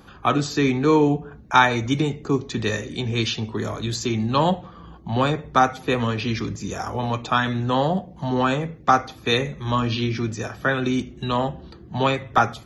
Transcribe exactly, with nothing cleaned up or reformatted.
How to say no, I didn't cook today in Haitian Creole. You say non, moi pas fait manger jodi a. One more time, non, moi pas fait manger jodi a. Finally, non, moi pas